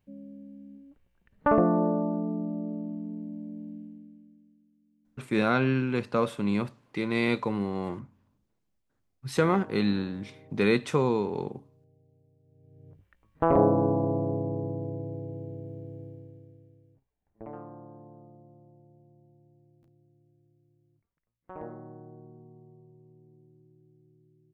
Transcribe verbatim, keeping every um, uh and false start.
Al final, Estados Unidos tiene como, ¿cómo se llama? El derecho,